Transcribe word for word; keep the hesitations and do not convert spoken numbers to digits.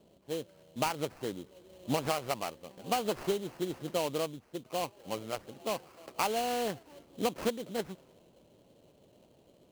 bardzo chcieli. Może za bardzo. Bardzo chcieli, chcieliśmy to odrobić szybko, może za szybko, ale no przebieg meczu